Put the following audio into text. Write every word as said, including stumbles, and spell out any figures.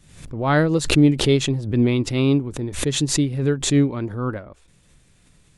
The wireless communication has been maintained with an efficiency hitherto unheard of.